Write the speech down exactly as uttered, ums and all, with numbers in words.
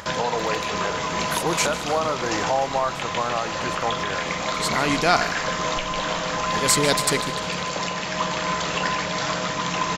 going away from it. That's one of the hallmarks of burnout. You just don't care anymore. It's how you die. I guess you have to take the